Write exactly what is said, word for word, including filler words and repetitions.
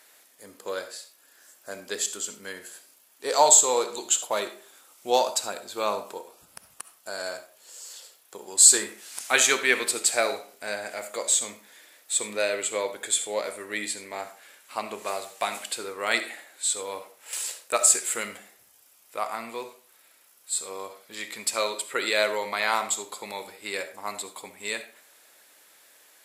in place, and this doesn't move. It also it looks quite watertight as well, but uh, but we'll see. As you'll be able to tell, uh, I've got some some there as well, because for whatever reason my handlebars bank to the right, so that's it from that angle. So as you can tell, it's pretty aero. My arms will come over here, my hands will come here.